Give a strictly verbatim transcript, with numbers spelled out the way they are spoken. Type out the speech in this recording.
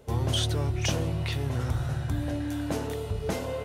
Won't stop drinking.